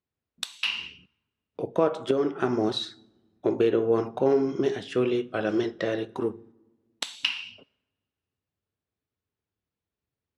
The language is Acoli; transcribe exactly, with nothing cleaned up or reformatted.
Okot John Amos obedo won kom me Acholi Parliamentary Group.